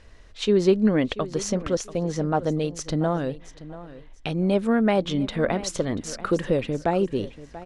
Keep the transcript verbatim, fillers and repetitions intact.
She was ignorant of the simplest things a mother needs to know, and never imagined her abstinence could hurt her baby.